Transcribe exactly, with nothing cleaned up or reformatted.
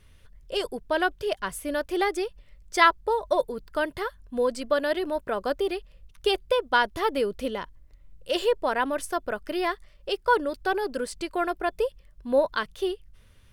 ଏ ଉପଲବ୍ଧି ଆସିନଥିଲା ଯେ ଚାପ ଓ ଉତ୍କଣ୍ଠା ମୋ ଜୀବନରେ ମୋ ପ୍ରଗତିରେ କେତେ ବାଧା ଦେଉଥିଲା। ଏହି ପରାମର୍ଶ ପ୍ରକ୍ରିୟା ଏକ ନୂତନ ଦୃଷ୍ଟିକୋଣ ପ୍ରତି ମୋ ଆଖି